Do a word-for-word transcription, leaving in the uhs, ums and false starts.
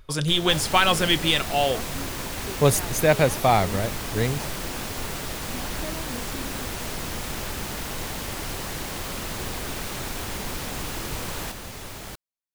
and he wins Finals M V P in all. Well, Steph has five, right? Rings.